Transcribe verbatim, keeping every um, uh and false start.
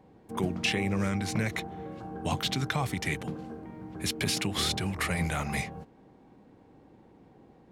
gold chain around his neck, walks to the coffee table, his pistol still trained on me.